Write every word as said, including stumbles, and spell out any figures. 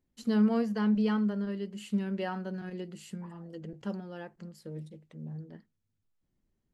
düşünüyorum. O yüzden bir yandan öyle düşünüyorum, bir yandan öyle düşünmüyorum dedim. Tam olarak bunu söyleyecektim ben de.